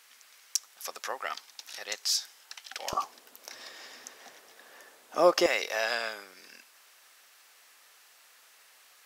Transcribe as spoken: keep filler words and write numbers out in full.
for the program. Edit, door. Okay, um,